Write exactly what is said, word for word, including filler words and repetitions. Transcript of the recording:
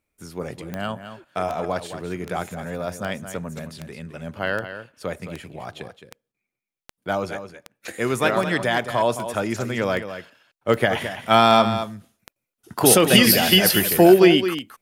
this is what I do now. Uh, I watched a really good documentary last night, and someone mentioned the Inland Empire, so I think you should watch it. That was it. It was like when your dad calls to tell you something, you're like, okay. Um, cool. So he's, he's fully